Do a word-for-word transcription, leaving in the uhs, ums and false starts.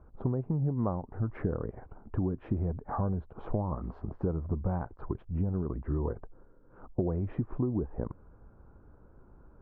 So making him mount her chariot, to which she had harnessed swans instead of the bats which generally drew it, away she flew with him.